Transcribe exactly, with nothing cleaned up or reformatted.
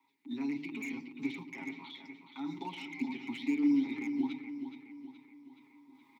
la destitución de sus cargos. Ambos interpusieron el recurso.